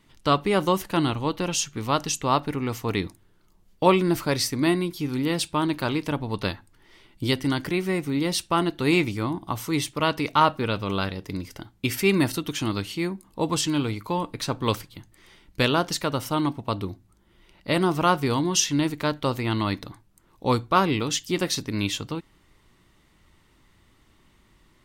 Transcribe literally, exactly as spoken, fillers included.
τα οποία δόθηκαν αργότερα στους επιβάτες του άπειρου λεωφορείου. Όλοι είναι ευχαριστημένοι και οι δουλειές πάνε καλύτερα από ποτέ. Για την ακρίβεια, οι δουλειές πάνε το ίδιο, αφού εισπράττει άπειρα δολάρια τη νύχτα. Η φήμη αυτού του ξενοδοχείου, όπως είναι λογικό, εξαπλώθηκε. Πελάτες καταφθάνουν από παντού. Ένα βράδυ όμως συνέβη κάτι το αδιανόητο. Ο υπάλληλος κοίταξε την είσοδο